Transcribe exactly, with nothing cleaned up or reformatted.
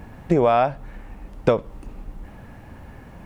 ถือว่าตบ